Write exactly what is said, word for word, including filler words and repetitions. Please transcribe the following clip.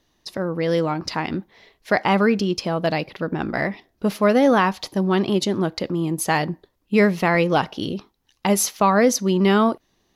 for a really long time, for every detail that I could remember. Before they left, the one agent looked at me and said, "You're very lucky. As far as we know,